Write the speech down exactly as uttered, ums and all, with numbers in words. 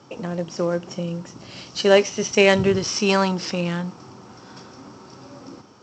not absorb things. She likes to stay under the ceiling fan.